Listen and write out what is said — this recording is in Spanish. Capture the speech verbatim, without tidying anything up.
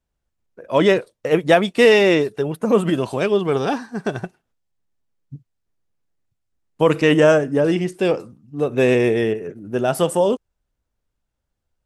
Oye, eh, ya vi que te gustan los videojuegos, ¿verdad? Porque ya, ya dijiste lo de, de Last of Us.